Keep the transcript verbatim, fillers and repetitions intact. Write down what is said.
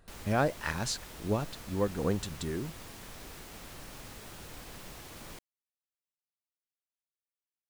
May I ask what you are going to do?